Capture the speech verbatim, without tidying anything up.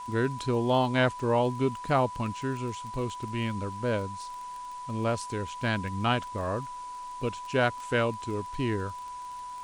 good till long after all good cowpunchers are supposed to be in their beds, unless they're standing night guard, but Jack failed to appear.